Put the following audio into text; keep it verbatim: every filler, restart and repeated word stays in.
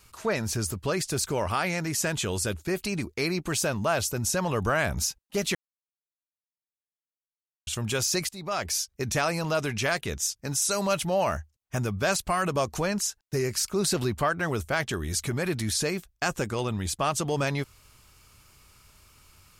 Quince is the place to score high-end essentials at fifty to eighty percent less than similar brands. Get your from just sixty bucks, Italian leather jackets, and so much more. And the best part about Quince, they exclusively partner with factories committed to safe, ethical, and responsible manufacturing.